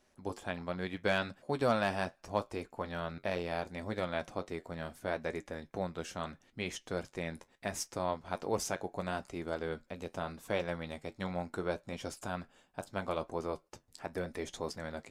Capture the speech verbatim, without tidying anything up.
botrányban, ügyben. Hogyan lehet hatékonyan eljárni, hogyan lehet hatékonyan felderíteni, hogy pontosan mi is történt, ezt a hát országokon átívelő egyáltalán fejleményeket nyomon követni, és aztán hát megalapozott hát döntést hozni önök